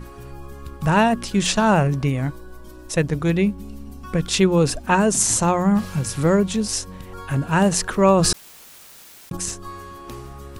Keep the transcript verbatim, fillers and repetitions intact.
"That you shall, dear," said the goody, but she was as sour as verjuice and as cross.